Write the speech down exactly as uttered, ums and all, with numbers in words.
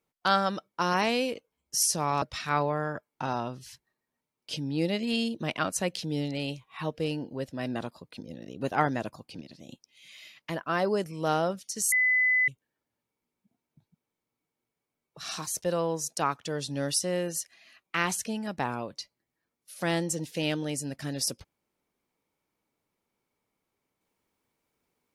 Um, I saw the power of community, my outside community, helping with my medical community, with our medical community. And I would love to see hospitals, doctors, nurses asking about friends and families and the kind of support